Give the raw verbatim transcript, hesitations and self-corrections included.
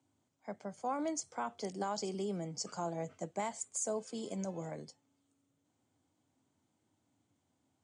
Her performance prompted Lotte Lehmann to call her "the best Sophie in the world".